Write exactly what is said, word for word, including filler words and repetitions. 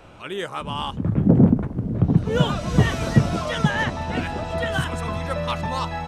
好厉害吧？哎呦，进来，进来！小小弟这怕什么？